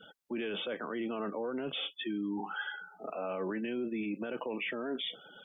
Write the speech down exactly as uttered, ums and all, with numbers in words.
we did a second reading on an ordinance to uh, renew the medical insurance